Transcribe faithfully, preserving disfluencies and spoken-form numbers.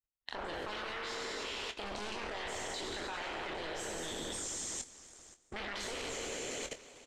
of the fires and do your best to provide for those in need. Number six,